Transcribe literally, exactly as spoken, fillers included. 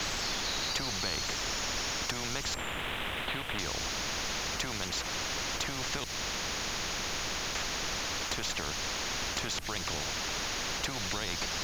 to bake, to mix, to peel, to mince, to fill, to stir, to sprinkle, to break.